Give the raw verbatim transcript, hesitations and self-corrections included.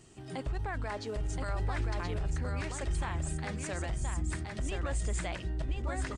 Equip our graduates for a lifetime of career success and service. Needless to say, needless to